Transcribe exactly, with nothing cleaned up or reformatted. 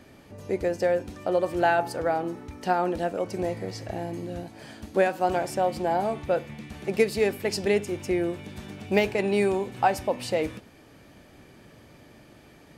because there are a lot of labs around town that have Ultimakers, and uh, we have one ourselves now, but it gives you a flexibility to make a new ice pop shape.